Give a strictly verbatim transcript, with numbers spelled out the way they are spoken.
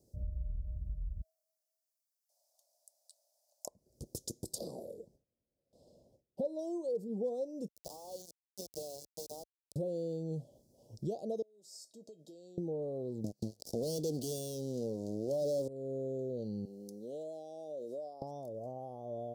Hello everyone, I'm playing yet another stupid game or random game or whatever, and yeah,